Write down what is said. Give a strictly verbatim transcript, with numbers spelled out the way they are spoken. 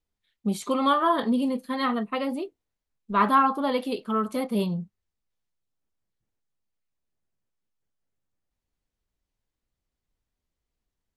مش كل مرة نيجي نتخانق على الحاجة دي، بعدها على طول الاقي كررتيها تاني.